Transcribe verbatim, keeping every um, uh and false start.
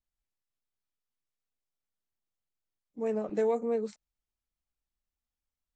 Bueno, The Walk me gusta.